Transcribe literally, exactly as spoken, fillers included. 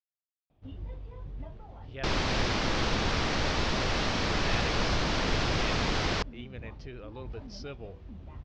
He has even into a little bit civil